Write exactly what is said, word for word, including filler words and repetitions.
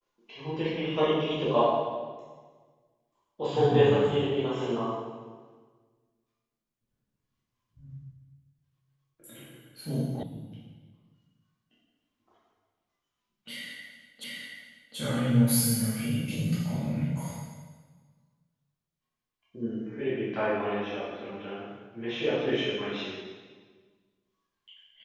基本的に張り切りとかを想定されている気がするな。じゃあ、A のおすすめはフィリピンとかの海か。うん、フィリピン、タイ、マレーシアとかそれじゃない。飯安いしうまいし。